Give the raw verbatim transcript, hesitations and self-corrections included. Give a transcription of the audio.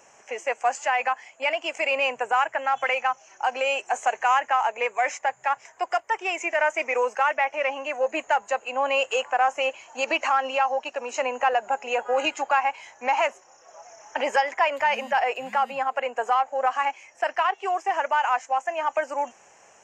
फिर से फंस जाएगा, यानी कि फिर इन्हें इंतजार करना पड़ेगा अगले सरकार का, अगले वर्ष तक का। तो कब तक ये इसी तरह से बेरोजगार बैठे रहेंगे, वो भी तब जब इन्होंने एक तरह से ये भी ठान लिया हो कि कमीशन इनका लगभग क्लियर हो ही चुका है, महज रिजल्ट का इनका इनका भी यहाँ पर इंतजार हो रहा है। सरकार की ओर से हर बार आश्वासन यहाँ पर जरूर